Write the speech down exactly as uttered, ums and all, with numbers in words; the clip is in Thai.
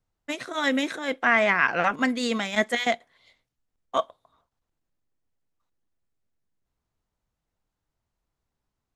ไม่เคยไม่เคยไปอ่ะแล้วมันดีไหมอะเจ๊โอ